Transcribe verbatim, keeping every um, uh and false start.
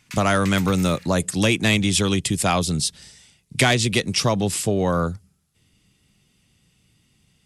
but I remember in the like late nineties, early two thousands, guys would get in trouble for